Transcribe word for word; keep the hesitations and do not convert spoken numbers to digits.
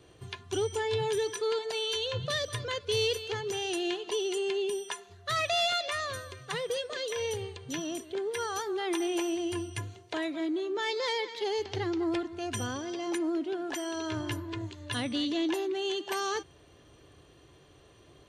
ಕೃಪೆಯೊಳುಕು ನೀ ಪದ್ಮ ತೀರ್ಥಮೇಗಿ ಅಡಿಯನ ಅಡಿಮಯೇ ಏಟುವಾಂಗಣೆ ಪಳನಿಮಲ ಕ್ಷೇತ್ರಮೂರ್ತಿ ಬಾಲಮುರುಗ ಅಡಿಯನೆ ನೀ ಕಾ